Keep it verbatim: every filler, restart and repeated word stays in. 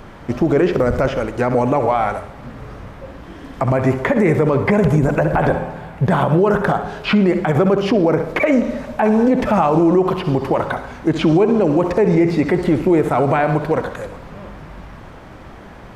ito gare shi ran tashi alƙiyama wallahu a'lam. Amma dai kada ya zama gardi na ɗan adam, damuwarka shine a zama cewar kai an yi taro lokacin mutuwarka, ya ce wannan wata riya ce kake so ya samu bayan mutuwarka kai ba.